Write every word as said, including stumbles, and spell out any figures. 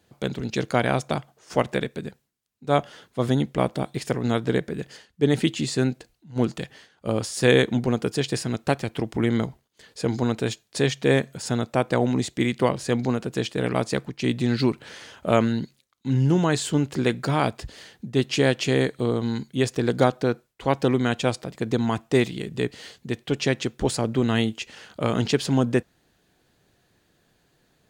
pentru încercarea asta foarte repede. Da? Va veni plata extraordinar de repede. Beneficii sunt multe. Se îmbunătățește sănătatea trupului meu. Se îmbunătățește sănătatea omului spiritual. Se îmbunătățește relația cu cei din jur. Nu mai sunt legat de ceea ce este legată toată lumea aceasta, adică de materie, de, de tot ceea ce pot să adun aici. Încep să mă de